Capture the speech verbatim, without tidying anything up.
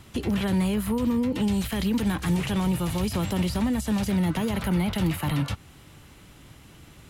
Oranay avao no ny farimbona anontranao ny vaovao izao ataondreo izao manasanao izay minanday araka aminay hatramin'ny farany.